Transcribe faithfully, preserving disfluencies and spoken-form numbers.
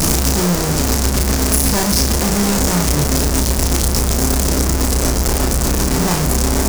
First over your body. Right.